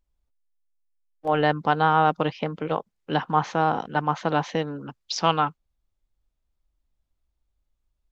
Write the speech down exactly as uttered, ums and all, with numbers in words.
como la empanada, por ejemplo, las masa, la masa la hacen la persona.